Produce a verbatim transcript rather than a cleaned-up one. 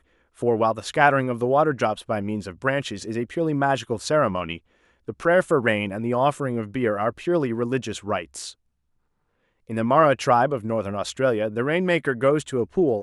For while the scattering of the water drops by means of branches is a purely magical ceremony, the prayer for rain and the offering of beer are purely religious rites. In the Mara tribe of northern Australia, the rainmaker goes to a pool